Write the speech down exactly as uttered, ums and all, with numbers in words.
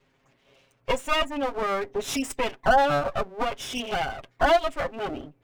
It says in the word that she spent all of what she had, all of her money,